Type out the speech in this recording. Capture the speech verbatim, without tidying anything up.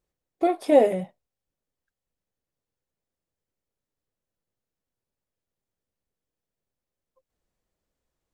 Por quê?